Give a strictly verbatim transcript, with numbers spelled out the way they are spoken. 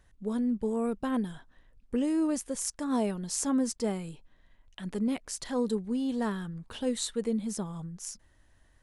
One bore a banner, blue as the sky on a summer's day, and the next held a wee lamb close within his arms.